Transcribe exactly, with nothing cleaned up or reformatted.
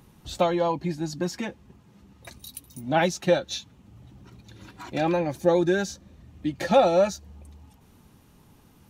Start you out with a piece of this biscuit. Nice catch. And I'm not gonna throw this because